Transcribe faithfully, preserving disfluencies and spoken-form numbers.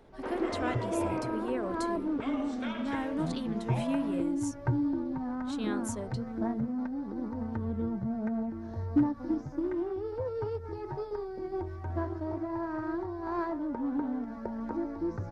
I couldn't rightly say to a year or two. No, not even to a few years, she answered.